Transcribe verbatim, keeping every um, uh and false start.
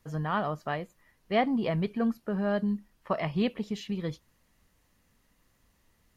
Personalausweis werden die Ermittlungsbehörden vor erhebliche Schwierigkeiten